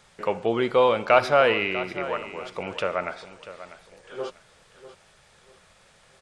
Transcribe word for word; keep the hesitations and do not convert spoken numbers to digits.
Con público en casa y, y bueno, pues con muchas ganas.